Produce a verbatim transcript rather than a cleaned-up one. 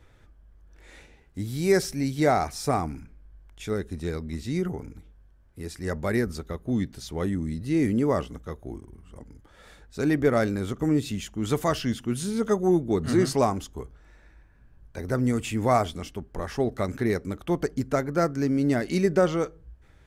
Если я сам человек идеологизированный, если я борец за какую-то свою идею, неважно какую, там, за либеральную, за коммунистическую, за фашистскую, за, за какую угодно, uh-huh. за исламскую, тогда мне очень важно, чтобы прошел конкретно кто-то, и тогда для меня, или даже